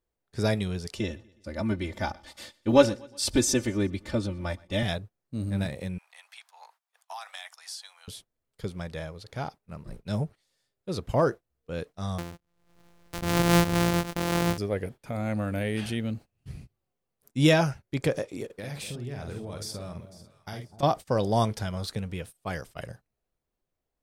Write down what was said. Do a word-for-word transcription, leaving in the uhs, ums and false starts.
because I knew as a kid, it's like, I'm going to be a cop. It wasn't specifically because of my dad, mm-hmm. and I and, and people automatically assume it was because my dad was a cop. And I'm like, no, it was a part, but... um. Is it like a time or an age even? Yeah, because actually, yeah, there was. Um, I thought for a long time I was going to be a firefighter.